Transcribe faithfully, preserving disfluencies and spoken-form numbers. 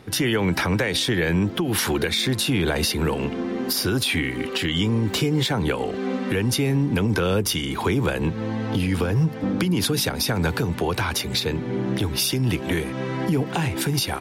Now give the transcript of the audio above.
借用唐代诗人杜甫的诗句来形容，此曲只应天上有，人间能得几回闻。语文比你所想象的更博大情深，用心领略，用爱分享。